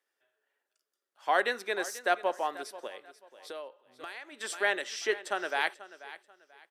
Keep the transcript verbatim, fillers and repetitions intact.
Harden's going to step up on this play. So Miami just ran a shit ton of action.